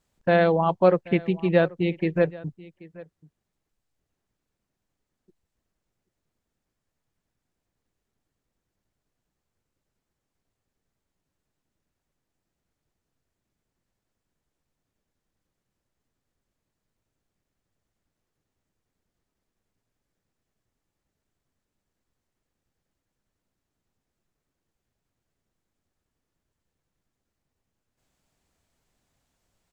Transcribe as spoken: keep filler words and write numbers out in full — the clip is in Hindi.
है, वहाँ पर खेती की जाती है केसर की।